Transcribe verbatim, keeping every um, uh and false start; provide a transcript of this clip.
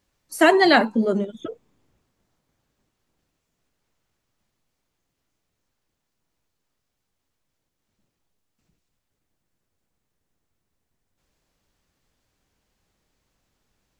Sen neler kullanıyorsun?